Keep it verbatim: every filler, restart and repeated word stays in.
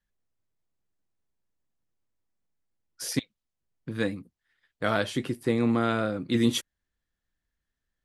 Sim, vem. Eu acho que tem uma identificação